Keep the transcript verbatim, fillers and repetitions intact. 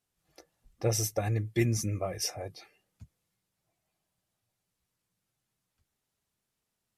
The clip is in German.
Das ist eine Binsenweisheit.